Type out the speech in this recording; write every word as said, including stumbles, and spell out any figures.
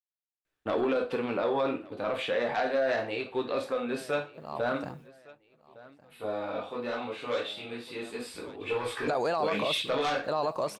انا اولى الترم الاول ما تعرفش اي حاجه، يعني ايه كود اصلا لسه، إيه العبط ده؟ فاهم؟ فخد يا عم مشروع اتش تي ام ال سي اس اس وجافا لا، سكريبت وايه العلاقه وعيش اصلا؟ طبعا. ايه العلاقه اصلا؟